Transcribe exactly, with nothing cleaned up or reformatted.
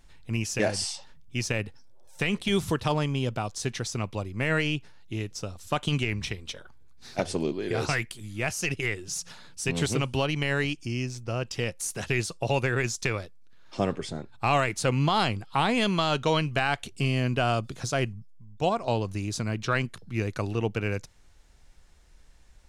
And he said, yes. he said, thank you for telling me about Citrus and a Bloody Mary. It's a fucking game changer. Absolutely. It is. Like, yes, it is. Citrus mm-hmm. and a Bloody Mary is the tits. That is all there is to it. one hundred percent. All right. So mine, I am uh, going back and uh, because I had bought all of these and I drank like a little bit at a time.